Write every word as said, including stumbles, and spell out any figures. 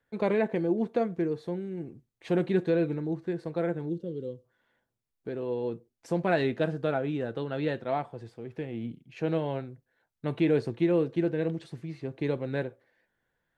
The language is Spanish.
Son carreras que me gustan, pero son... Yo no quiero estudiar algo que no me guste, son carreras que me gustan, pero, pero son para dedicarse toda la vida, toda una vida de trabajo es eso, ¿viste? Y yo no, no quiero eso, quiero, quiero tener muchos oficios, quiero aprender.